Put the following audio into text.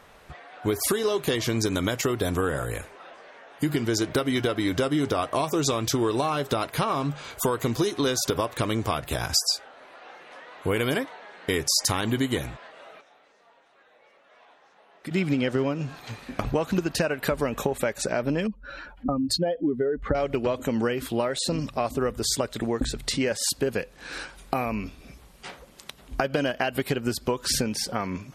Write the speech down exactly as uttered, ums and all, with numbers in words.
with three locations in the Metro Denver area. You can visit w w w dot authors on tour live dot com for a complete list of upcoming podcasts. Wait a minute. It's time to begin. Good evening, everyone. Welcome to the Tattered Cover on Colfax Avenue. Um, tonight, we're very proud to welcome Rafe Larson, author of the selected works of T S Spivet. Um, I've been an advocate of this book since um,